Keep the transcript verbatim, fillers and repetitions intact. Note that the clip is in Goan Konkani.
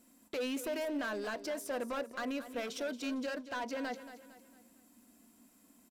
टेइसेरे नाल्लाचें सरबत आनी फ्रेशो जिंजर ताजें नाशिल्ले.